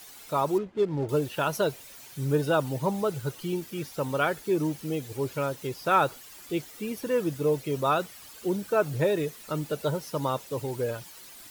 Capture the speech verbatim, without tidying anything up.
काबुल के मुगल शासक मिर्ज़ा मुहम्मद हकीम की सम्राट के रूप में घोषणा के साथ एक तीसरे विद्रोह के बाद उनका धैर्य अंततः समाप्त हो गया।